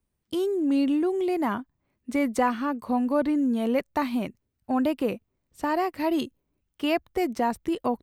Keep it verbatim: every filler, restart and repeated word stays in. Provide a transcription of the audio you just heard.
ᱤᱧ ᱢᱤᱨᱞᱩᱝ ᱞᱮᱱᱟ ᱡᱮ ᱡᱟᱦᱟᱸ ᱜᱷᱚᱸᱜᱚᱨᱤᱧ ᱧᱮᱞᱮᱫ ᱛᱟᱦᱮᱸᱫ ᱚᱸᱰᱮᱜᱮ ᱥᱟᱨᱟ ᱜᱷᱟᱹᱲᱤ ᱠᱮᱵᱛᱮ ᱡᱟᱹᱥᱛᱤ ᱚᱠᱛᱚ